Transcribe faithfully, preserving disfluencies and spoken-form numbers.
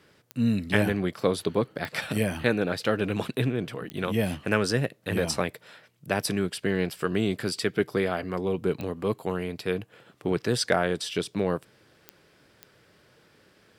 Mm, yeah. And then we closed the book back up. Yeah. And then I started them on inventory, you know? Yeah. And that was it. And yeah. it's like, that's a new experience for me because typically I'm a little bit more book oriented. But with this guy, it's just more